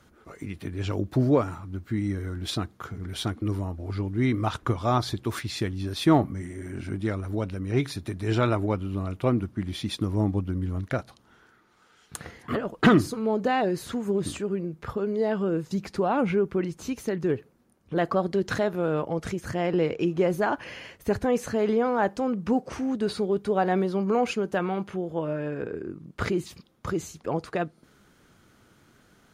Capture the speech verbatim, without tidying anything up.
il était déjà au pouvoir depuis le cinq, le cinq novembre. Aujourd'hui, marquera cette officialisation. Mais je veux dire, la voix de l'Amérique, c'était déjà la voix de Donald Trump depuis le six novembre deux mille vingt-quatre. Alors, son mandat s'ouvre sur une première victoire géopolitique, celle de l'accord de trêve entre Israël et Gaza. Certains Israéliens attendent beaucoup de son retour à la Maison-Blanche, notamment pour, euh, pré- pré- en tout cas,